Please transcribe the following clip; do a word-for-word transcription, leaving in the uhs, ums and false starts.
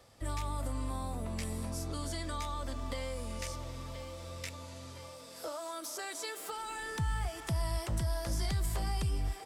All the moments, losing all the days. Oh, I'm searching for